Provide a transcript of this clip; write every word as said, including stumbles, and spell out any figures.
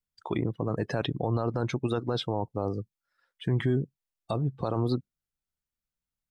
Bitcoin falan, Ethereum, onlardan çok uzaklaşmamak lazım. Çünkü abi paramızı